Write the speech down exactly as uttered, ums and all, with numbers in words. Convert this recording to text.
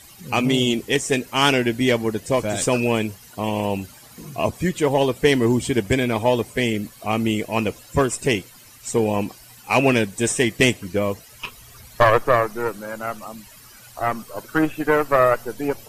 Mm-hmm. I mean, it's an honor to be able to talk Fact. to someone, um, a future Hall of Famer who should have been in the Hall of Fame, I mean, on the first take. So um, I want to just say thank you, dog. Oh, it's all good, man. I'm I'm, I'm appreciative uh, to be a